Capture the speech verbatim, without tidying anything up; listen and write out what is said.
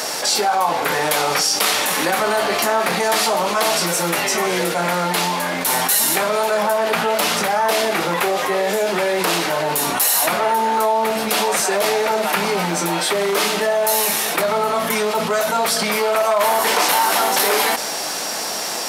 Y'all bells. Never let the count the hills on the mountains and the T-Bone. Never let the hide the crook tide into the broken raven. Never know what people say on feelings and trading. Never let them feel the breath of steel and all these